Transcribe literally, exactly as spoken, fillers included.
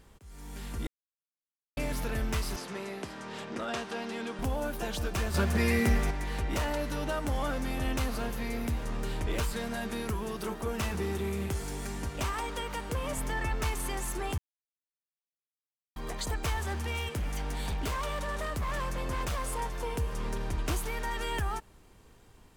Но это не любовь, так что без обид. Я иду домой, меня не зови. Если наберу, трубку не бери. Я иду как мистер и миссис Смит, так что без обид. Я иду домой, меня не зови. Если наберу.